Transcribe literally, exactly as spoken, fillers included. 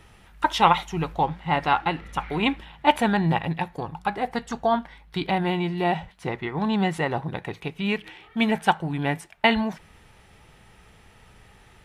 قد شرحت لكم هذا التقويم. أتمنى أن أكون قد أفدتكم. في أمان الله. تابعوني، ما زال هناك الكثير من التقويمات المفيدة.